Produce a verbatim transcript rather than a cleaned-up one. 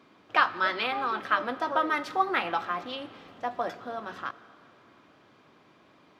กลับมาแน่นอนค่ะมันจะประมาณช่วงไหนหรอคะที่จะเปิดเพิ่มอะค่ะ